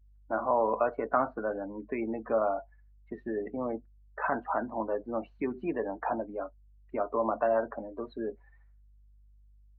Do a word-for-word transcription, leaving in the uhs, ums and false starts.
然后而且当时的人对那个就是因为看传统的这种《西游记》的人看的比较比较多嘛，大家可能都是